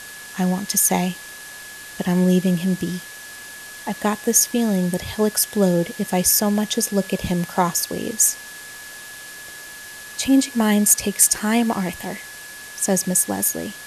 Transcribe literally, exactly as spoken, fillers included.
I want to say, but I'm leaving him be. I've got this feeling that he'll explode if I so much as look at him crossways. Changing minds takes time, Arthur, says Miss Leslie.